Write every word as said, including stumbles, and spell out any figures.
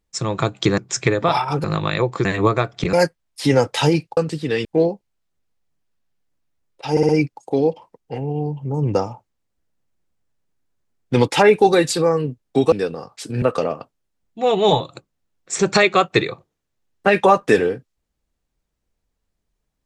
その楽器がつければ、和名前をくれない和楽器の。楽器な太鼓的な一個太鼓おー、なんだでも太鼓が一番語感だよな。だから、もうもう、それ太鼓合ってるよ。太鼓合ってる